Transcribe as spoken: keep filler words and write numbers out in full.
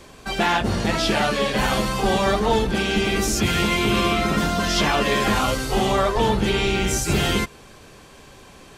Clap and shout it out for O B C. Shout it out for O B C.